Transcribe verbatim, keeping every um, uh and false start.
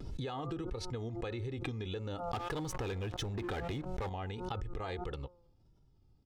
യാതൊരു പ്രശ്നവും പരിഹരിക്കുന്നില്ലെന്ന് അക്രമസ്ഥലങ്ങൾ ചൂണ്ടിക്കാട്ടി പ്രമാണി അഭിപ്രായപ്പെടുന്നു.